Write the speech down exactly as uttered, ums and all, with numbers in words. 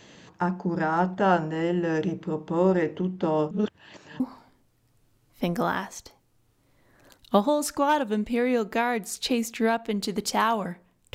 accurata nel riproporre tutto. Fingal asked. A whole squad of Imperial guards chased her up into the tower,